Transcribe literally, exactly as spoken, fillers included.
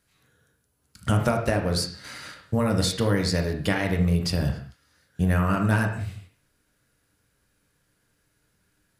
I thought that was one of the stories that had guided me to, you know, I'm not,